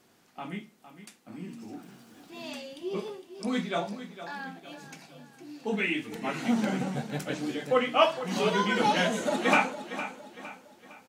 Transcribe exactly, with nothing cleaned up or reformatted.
Ami, Ami, amigo. Nee. Hoe heet die dan? Hoe heet die dan? Probeer even. Maar als je moet zeggen, oh die op, die zal je niet doen. Ja, ja.